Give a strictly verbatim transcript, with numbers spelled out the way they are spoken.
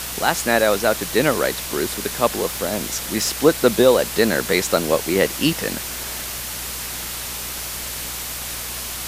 Last night I was out to dinner, writes Bruce, with a couple of friends. We split the bill at dinner based on what we had eaten.